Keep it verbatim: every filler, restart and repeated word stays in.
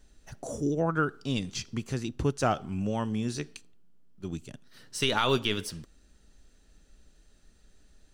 a quarter inch because he puts out more music. The Weeknd. See, I would give it to